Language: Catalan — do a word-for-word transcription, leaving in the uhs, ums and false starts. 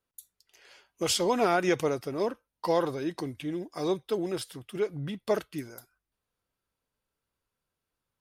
La segona ària per a tenor, corda i continu adopta una estructura bipartida.